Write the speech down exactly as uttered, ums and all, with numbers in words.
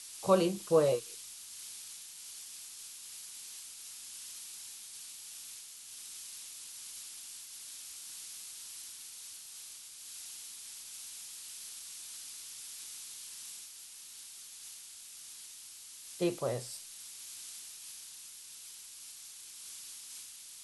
Jolín, pues sí, pues